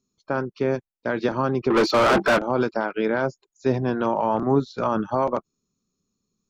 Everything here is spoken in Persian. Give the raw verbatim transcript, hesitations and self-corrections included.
گفتند که در جهانی که به سرعت در حال تغییر است، ذهن نوآموز آنها و